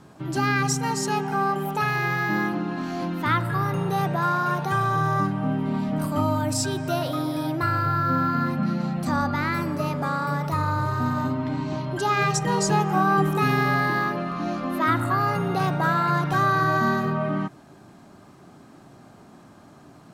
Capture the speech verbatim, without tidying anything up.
جشن شکفتن فرخنده بادا، خورشید ایمان تابنده بادا. جشن شکفتن فرخنده بادا.